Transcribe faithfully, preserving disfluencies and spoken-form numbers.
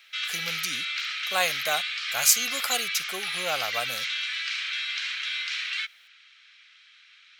खैमोनदि क्लायेन्टआ गासैबो खारिथिखौ होआलाबानो